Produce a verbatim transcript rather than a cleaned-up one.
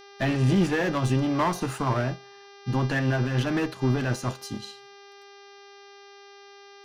Elle vivait dans une immense forêt dont elle n'avait jamais trouvé la sortie.